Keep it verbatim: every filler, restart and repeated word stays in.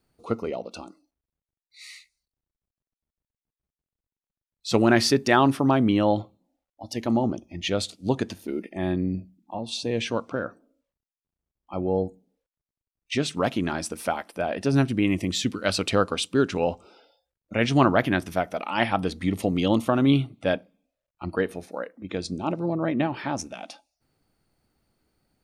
quickly all the time. So when I sit down for my meal, I'll take a moment and just look at the food and I'll say a short prayer. I will just recognize the fact that it doesn't have to be anything super esoteric or spiritual, but I just want to recognize the fact that I have this beautiful meal in front of me, that I'm grateful for it, because not everyone right now has that.